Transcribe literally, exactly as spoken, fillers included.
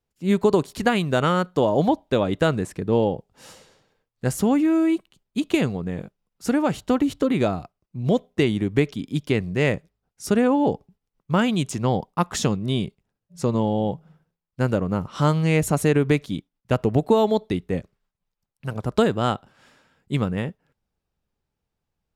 いうことを聞きたいんだなとは思ってはいたんですけど、そういう意見をね、それは一人一人が持っているべき意見で、それを毎日のアクションにそのなんだろうな反映させるべきだと僕は思っていて、なんか例えば今ね